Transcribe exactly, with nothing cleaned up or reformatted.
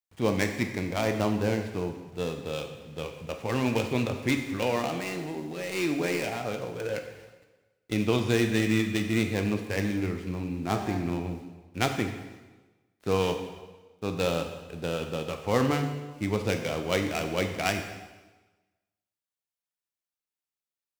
to a Mexican guy down there. So the, the, the, the foreman was on the fifth floor. I mean, way, way out over there. In those days, they, they didn't have no cellulars, no nothing, no nothing. So, so the, the, the, the foreman, he was like a white, a white guy.